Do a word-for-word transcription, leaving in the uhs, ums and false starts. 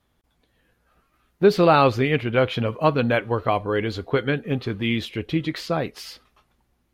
This allows the introduction of other network operators' equipment into these strategic sites.